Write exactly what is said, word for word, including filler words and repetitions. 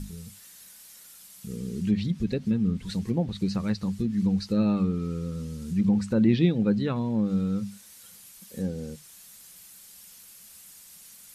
de, de vie, peut-être même tout simplement, parce que ça reste un peu du gangsta, euh, du gangsta léger, on va dire. Hein, euh, euh,